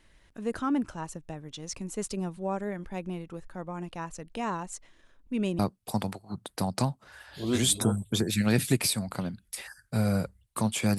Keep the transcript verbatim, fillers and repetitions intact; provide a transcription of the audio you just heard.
The common class of beverages consisting of water impregnated with carbonic acid gas, we may Pas prendre beaucoup de temps, temps. Oui, Juste, euh, dis-moi. j'ai j'ai une réflexion quand même. Euh, quand tu as